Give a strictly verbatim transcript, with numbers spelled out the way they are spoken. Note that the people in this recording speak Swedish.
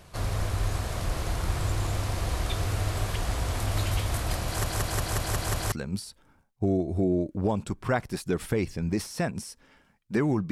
Muslims who who want to practice their faith in this sense, there will be